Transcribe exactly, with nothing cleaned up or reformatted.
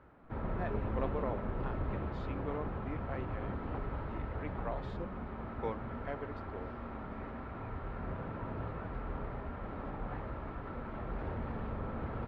Eh, collaborò anche nel singolo Here I Am di Rick Ross con Every Stone.